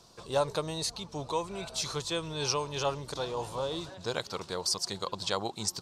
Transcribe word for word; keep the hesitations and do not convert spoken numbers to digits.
Jan Kamieński, pułkownik, cichociemny żołnierz Armii Krajowej. Dyrektor białostockiego oddziału Instytutu